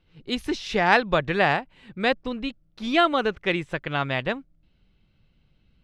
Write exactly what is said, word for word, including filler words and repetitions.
इस शैल बडलै में तुं'दी कि'यां मदद करी सकनां, मैडम?